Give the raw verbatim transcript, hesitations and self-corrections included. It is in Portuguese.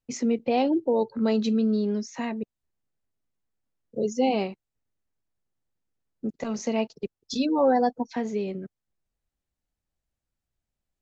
Isso me pega um pouco, mãe de menino, sabe? Pois é. Então, será que ele pediu ou ela tá fazendo?